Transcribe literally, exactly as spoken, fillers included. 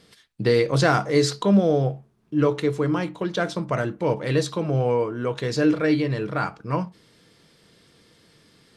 De, o sea, es como lo que fue Michael Jackson para el pop. Él es como lo que es el rey en el rap, ¿no?